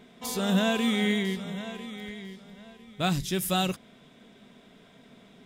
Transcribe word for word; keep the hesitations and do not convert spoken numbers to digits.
سحری بهچه فرق